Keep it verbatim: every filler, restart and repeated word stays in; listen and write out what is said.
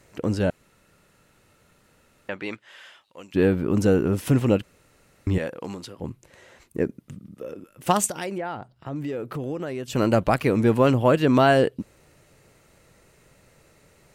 unser Beam und äh, unser fünfhundert hier um uns herum. Ja, fast ein Jahr haben wir Corona jetzt schon an der Backe und wir wollen heute mal